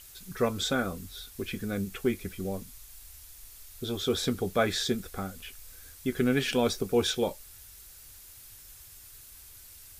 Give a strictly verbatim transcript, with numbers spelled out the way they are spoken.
drum sounds, which you can then tweak if you want. There's also a simple bass synth patch. You can initialize the voice slot